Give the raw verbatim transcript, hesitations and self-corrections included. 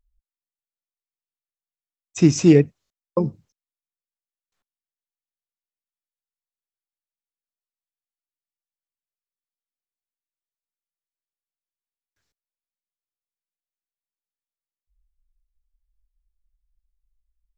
Sì, sì, e oh.